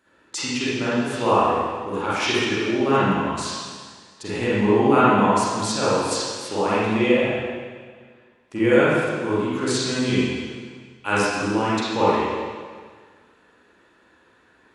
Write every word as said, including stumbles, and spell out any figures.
Teachers meant to fly will have shifted all landmarks. To him will all landmarks themselves fly in the air. The earth will he christen anew as the light body.